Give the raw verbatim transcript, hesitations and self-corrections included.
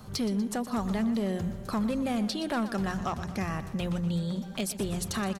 ถึงเจ้าของดั้งเดิมของดินแดนที่เรากำลังออกอากาศในวันนี้ เอส บี เอส ไทย